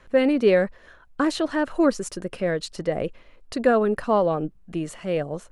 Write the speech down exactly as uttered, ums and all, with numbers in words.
"Fanny dear, I shall have horses to the carriage to-day, to go and call on these Hales.